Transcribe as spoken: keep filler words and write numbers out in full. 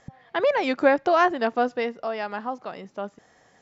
I mean like you could have told us in the first place oh ya my house got install